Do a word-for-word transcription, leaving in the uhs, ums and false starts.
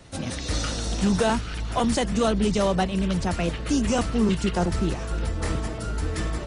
Juga, omset jual beli jawaban ini mencapai tiga puluh juta rupiah.